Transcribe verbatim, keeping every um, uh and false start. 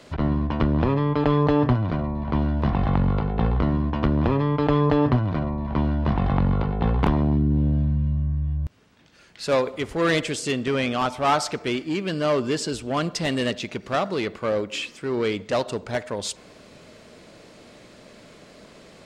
So if we're interested in doing arthroscopy, even though this is one tendon that you could probably approach through a deltopectoral